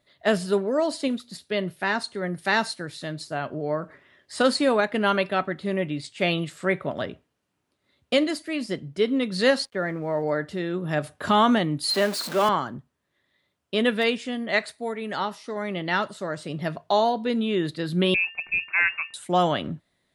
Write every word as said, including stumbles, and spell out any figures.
As the world seems to spin faster and faster since that war, socioeconomic opportunities change frequently. Industries that didn't exist during World War Two have come and since gone. Innovation, exporting, offshoring, and outsourcing have all been used as means of flowing.